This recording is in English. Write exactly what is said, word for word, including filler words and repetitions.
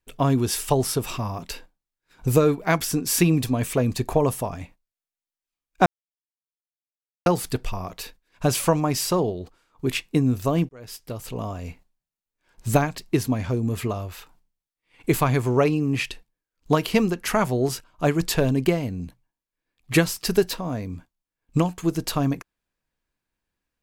I was false of heart, though absent seemed my flame to qualify. And self depart, as from my soul, which in thy breast doth lie. That is my home of love. If I have ranged, like him that travels, I return again, just to the time, not with the time